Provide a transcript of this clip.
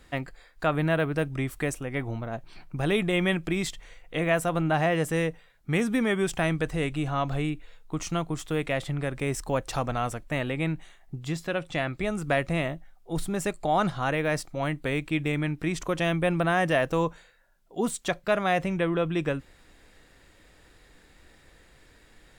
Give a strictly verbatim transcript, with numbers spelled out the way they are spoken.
Bank का winner अभी तक ब्रीफकेस लेके घूम रहा है। भले ही डेमियन प्रीस्ट एक ऐसा बंदा है, जैसे मिज भी मे भी उस टाइम पे थे कि हाँ भाई कुछ ना कुछ तो ये कैश इन करके इसको अच्छा बना सकते हैं, लेकिन जिस तरफ चैंपियंस बैठे हैं उसमें से कौन हारेगा इस पॉइंट पे कि डेमियन प्रीस्ट को चैंपियन बनाया जाए। तो उस चक्कर में I think W W E गलत